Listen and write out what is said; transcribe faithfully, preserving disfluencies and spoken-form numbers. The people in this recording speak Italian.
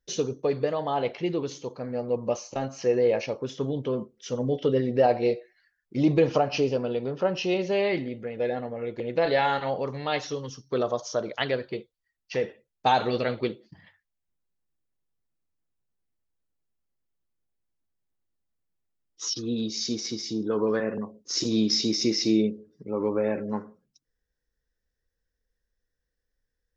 Che poi bene o male credo che sto cambiando abbastanza idea, cioè a questo punto sono molto dell'idea che il libro in francese me lo leggo in francese, il libro in italiano me lo leggo in italiano, ormai sono su quella falsariga, anche perché cioè, parlo tranquillo. Sì, sì, sì, sì, lo governo. Sì, sì, sì, sì, lo governo.